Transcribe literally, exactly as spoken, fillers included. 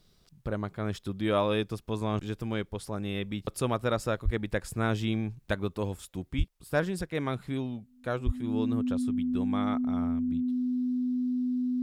premakané štúdio, ale je to spoznám, že to moje poslanie je byť otcom a teraz sa ako keby tak snažím tak do toho vstúpiť. Snažím sa, keď mám chvíľu, každú chvíľu voľného času byť doma a byť